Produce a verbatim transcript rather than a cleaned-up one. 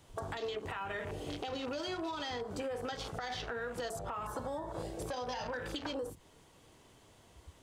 onion powder, and we really want to do as much fresh herbs as possible so that we're keeping the